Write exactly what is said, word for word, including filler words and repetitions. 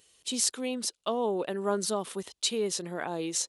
She screams, "Oh," and runs off with tears in her eyes.